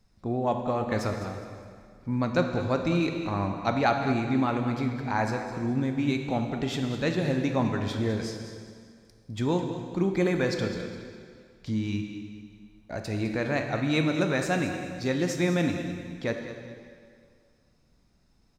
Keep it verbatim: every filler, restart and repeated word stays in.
तो वो आपका कैसा था? मतलब बहुत ही आ, अभी आपको ये भी मालूम है कि एज अ क्रू में भी एक कंपटीशन होता है जो हेल्दी कंपटीशन है, जो क्रू के लिए बेस्ट होता है कि अच्छा ये कर रहा है। अभी ये मतलब वैसा नहीं, जेलस वे में नहीं क्या